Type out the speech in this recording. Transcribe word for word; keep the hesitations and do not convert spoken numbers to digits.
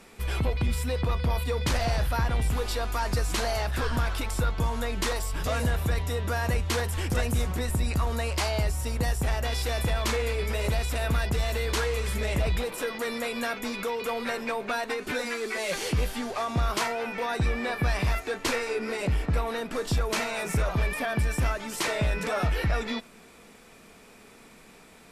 Hope you slip up off your path. I don't switch up, I just laugh. Put my kicks up on they desk, unaffected by they threats. Then get busy on they ass. See, that's how that shit tell me, man. That's how my daddy raised me. That glittering may not be gold, don't let nobody play me. If you are my homeboy, you never have to pay me. Go on and put your hands up. When times is hard, you stand up. L U